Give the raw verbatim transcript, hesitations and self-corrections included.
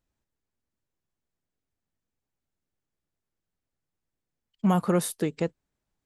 정말 그럴 수도 있겠다.